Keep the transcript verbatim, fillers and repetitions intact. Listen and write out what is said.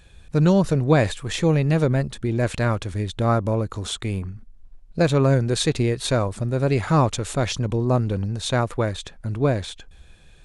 The north and west were surely never meant to be left out of his diabolical scheme, let alone the city itself and the very heart of fashionable London in the south-west and west.